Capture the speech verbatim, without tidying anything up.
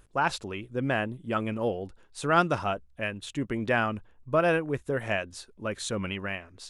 Lastly, the men, young and old, surround the hut and, stooping down, butt at it with their heads, like so many rams.